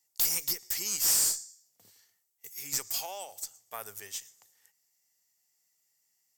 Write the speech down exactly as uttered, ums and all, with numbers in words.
can't get peace. He's appalled by the vision.